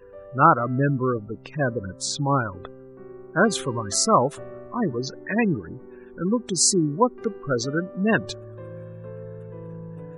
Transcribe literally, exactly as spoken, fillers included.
Not a member of the cabinet smiled. As for myself, I was angry and looked to see what the president meant.